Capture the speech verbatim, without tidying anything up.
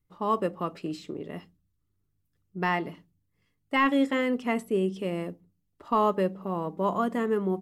پا به پا پیش میره. بله، دقیقاً کسی که پا به پا با آدم